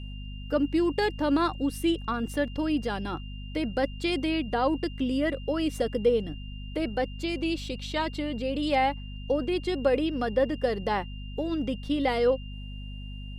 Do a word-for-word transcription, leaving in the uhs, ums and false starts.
computer थमां उस्सी answer थ्होई जाना ते बच्चे दे डाउट क्लियर होई सकदे न ते बच्चे दी शिक्षा च जेह्ड़ी ऐ ओह्दे च बड़ी मदद करदा ऐ हून दिक्खी लैओ